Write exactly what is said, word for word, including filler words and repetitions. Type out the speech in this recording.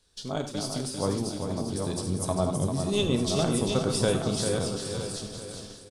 начинает вести свою, свою национальную объединение, и начинается вот эта вся этническая